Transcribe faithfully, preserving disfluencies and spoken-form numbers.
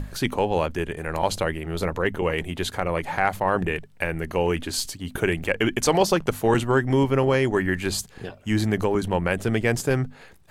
Actually, Kovalev did it in an All-Star game. He was on a breakaway, and he just kind of like half-armed it, and the goalie just, he couldn't get it. It's almost like the Forsberg move in a way where you're just yeah. using the goalie's momentum against him.